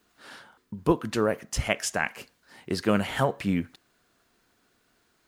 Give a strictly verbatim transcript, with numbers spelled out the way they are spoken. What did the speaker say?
BookDirect Tech Stack is going to help you